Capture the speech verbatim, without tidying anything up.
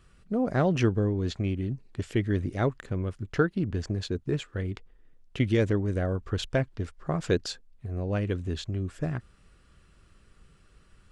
No algebra was needed to figure the outcome of the turkey business at this rate, together with our prospective profits in the light of this new fact.